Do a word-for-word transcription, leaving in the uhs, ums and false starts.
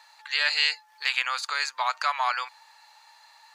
लिया है, लेकिन उसको इस बात का मालूम